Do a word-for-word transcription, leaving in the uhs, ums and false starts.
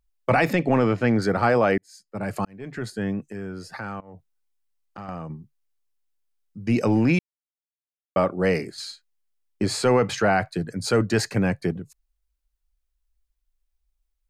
But I think one of the things it highlights that I find interesting is how um, the elite about race is so abstracted and so disconnected